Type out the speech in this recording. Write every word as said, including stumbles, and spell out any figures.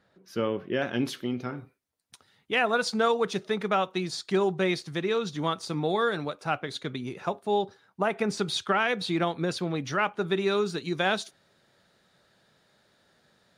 So yeah, and screen time. Yeah, let us know what you think about these skill-based videos. Do you want some more, and what topics could be helpful? Like and subscribe so you don't miss when we drop the videos that you've asked.